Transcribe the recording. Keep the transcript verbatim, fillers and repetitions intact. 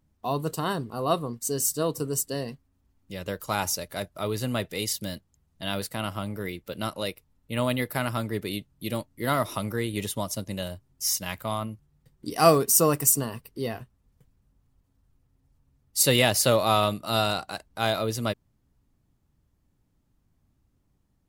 All the time. I love them. So still to this day. Yeah, they're classic. I I was in my basement and I was kind of hungry, but not like, you know, when you're kind of hungry, but you, you don't, you're not hungry. You just want something to snack on. Oh, so like a snack. Yeah. So yeah, so um uh I, I was in my